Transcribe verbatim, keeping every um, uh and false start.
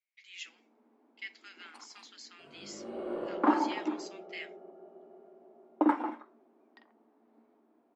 Dijon, quatre-vingts cent soixante-dix, La Rosière-en-Santerre.